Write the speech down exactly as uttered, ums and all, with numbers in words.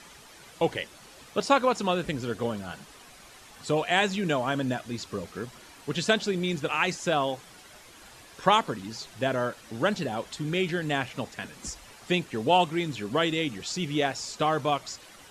Okay, let's talk about some other things that are going on. So as you know, I'm a net lease broker, which essentially means that I sell properties that are rented out to major national tenants. Think your Walgreens, your Rite Aid, your C V S, Starbucks,